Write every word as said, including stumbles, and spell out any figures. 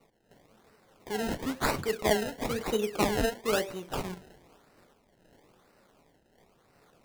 Туристической полиции телеканал «Пятница».